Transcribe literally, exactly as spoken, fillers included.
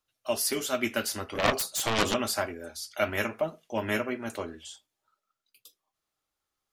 Els seus hàbitats naturals són les zones àrides amb herba o amb herba i matolls.